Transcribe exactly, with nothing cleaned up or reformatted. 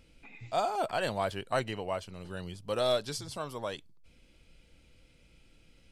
Uh, I didn't watch it. I gave up watching on the Grammys, but uh, just in terms of like